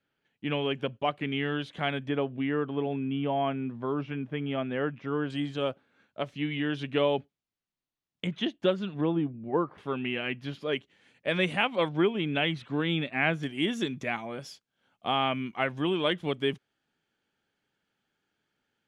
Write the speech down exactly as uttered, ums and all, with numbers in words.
You know, like the Buccaneers kind of did a weird little neon version thingy on their jerseys a, a few years ago. It just doesn't really work for me. I just like, and they have a really nice green as it is in Dallas. Um, I really liked what they've